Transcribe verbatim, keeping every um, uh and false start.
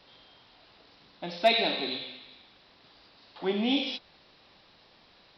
And secondly, we need